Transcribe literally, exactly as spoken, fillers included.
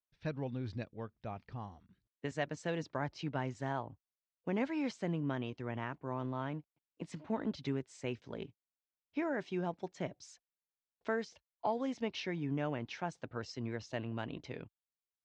federal news network dot com. This episode is brought to you by Zelle. Whenever you're sending money through an app or online, it's important to do it safely. Here are a few helpful tips. First, always make sure you know and trust the person you are sending money to.